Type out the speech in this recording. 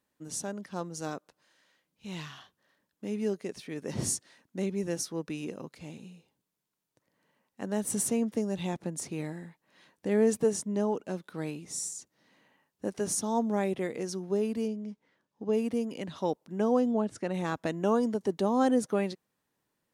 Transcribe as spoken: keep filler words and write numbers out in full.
When the sun comes up, yeah, maybe you'll get through this. Maybe this will be okay. And that's the same thing that happens here. There is this note of grace that the psalm writer is waiting, waiting in hope, knowing what's going to happen, knowing that the dawn is going to